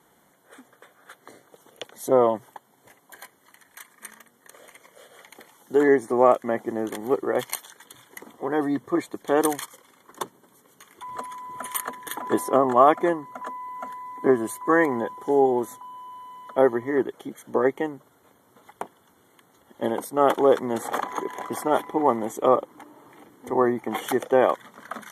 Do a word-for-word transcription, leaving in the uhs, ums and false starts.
So, there's the lock mechanism. Look, right, whenever you push the pedal, it's unlocking. There's a spring that pulls over here that keeps breaking, and it's not letting this, it's not pulling this up to where you can shift out.